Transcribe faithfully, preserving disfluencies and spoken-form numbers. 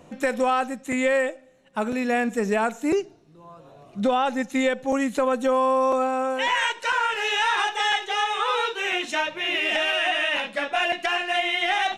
ते दुआ दी है, अगली लाइन ते ज़्यादती दुआ दी है। पूरी तवज्जो।